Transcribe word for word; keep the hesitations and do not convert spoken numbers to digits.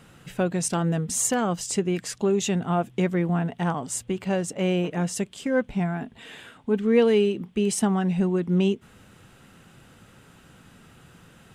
focused on themselves to the exclusion of everyone else, because a, a secure parent would really be someone who would meet